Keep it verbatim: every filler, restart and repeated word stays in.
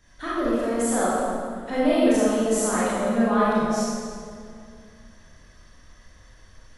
Happily for herself, her neighbors on either side owned no idols.